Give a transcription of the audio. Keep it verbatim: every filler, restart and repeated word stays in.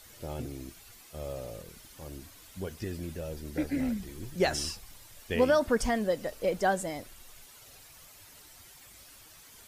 on uh, on what Disney does and does not do. Yes. They, well, they'll pretend that it doesn't.